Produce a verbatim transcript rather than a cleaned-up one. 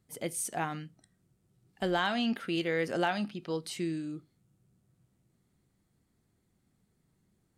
It's, it's um, allowing creators, allowing people to